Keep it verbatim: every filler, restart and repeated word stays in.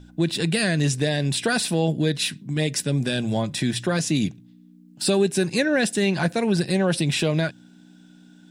which again is then stressful, which makes them then want to stress eat. So it's an interesting, I thought it was an interesting show. Now,